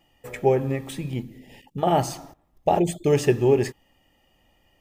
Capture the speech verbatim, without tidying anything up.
futebol ele não ia conseguir. Mas, para os torcedores